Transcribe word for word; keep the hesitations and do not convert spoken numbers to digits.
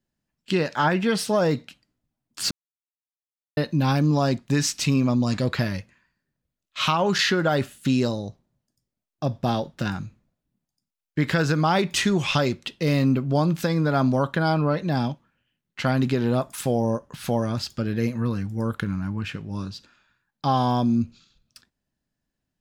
Yeah, I just like, and I'm like, this team, I'm like, okay, how should I feel about them? Because am I too hyped? And one thing that I'm working on right now, trying to get it up for, for us, but it ain't really working, and I wish it was. Um,